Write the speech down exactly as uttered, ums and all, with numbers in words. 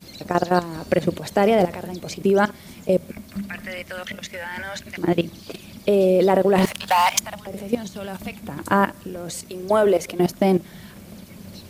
la carga presupuestaria, de la carga impositiva eh, por parte de todos los ciudadanos de Madrid. Eh, la regulación, la, esta regularización solo afecta a los inmuebles que no estén